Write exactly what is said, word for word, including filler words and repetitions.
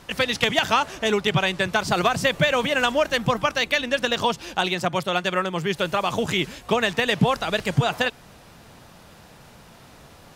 Fénix que viaja, el ulti para intentar salvarse, pero viene la muerte por parte de Keling desde lejos. Alguien se ha puesto delante, pero no lo hemos visto. Entraba Huhi con el teleport, a ver qué puede hacer.